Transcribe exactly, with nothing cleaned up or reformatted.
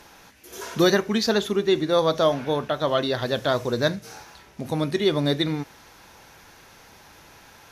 দু হাজার কুড়ি সালের শুরুতেই বিধবা ভাতা অঙ্ক টাকা বাড়িয়ে হাজার টাকা করে দেন মুখ্যমন্ত্রী এবং এদিন